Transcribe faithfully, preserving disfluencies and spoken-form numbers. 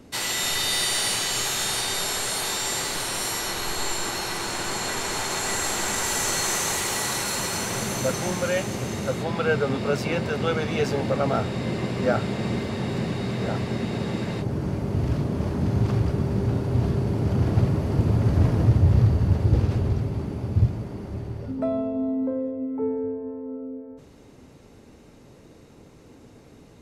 La cumbre, la cumbre de nuestros siguientes nueve días en Panamá. Ya. Ya.